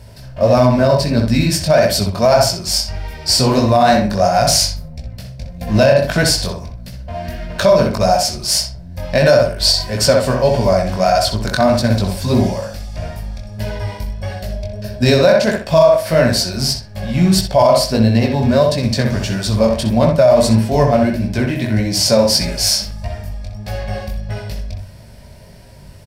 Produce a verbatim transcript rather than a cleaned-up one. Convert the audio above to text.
allow melting of these types of glasses: soda lime glass, lead crystal, colored glasses, and others, except for opaline glass with the content of fluor. The electric pot furnaces use pots that enable melting temperatures of up to one thousand four hundred thirty degrees Celsius.